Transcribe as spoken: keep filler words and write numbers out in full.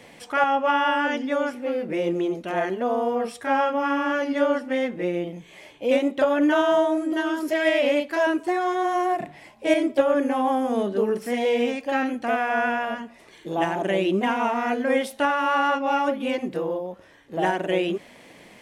Los caballos beben mientras los caballos beben, entonó un dulce cantar, entonó dulce cantar. La reina lo estaba oyendo, la reina.